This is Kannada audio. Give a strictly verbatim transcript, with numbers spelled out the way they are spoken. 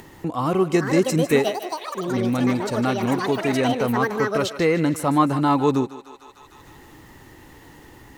ಆರೋಗ್ಯದ್ದೇ ಚಿಂತೆ. ನಿಮ್ಮನ್ನ ನೀವು ಚೆನ್ನಾಗಿ ನೋಡ್ಕೋತೀವಿ ಅಂತ ಮಾತು ಕೊಟ್ರಷ್ಟೇ ನಂಗೆ ಸಮಾಧಾನ ಆಗೋದು.